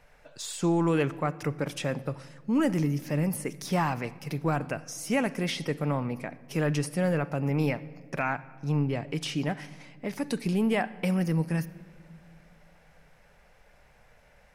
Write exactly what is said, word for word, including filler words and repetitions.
solo del quattro per cento. Una delle differenze chiave che riguarda sia la crescita economica che la gestione della pandemia tra India e Cina è il fatto che l'India è una democrazia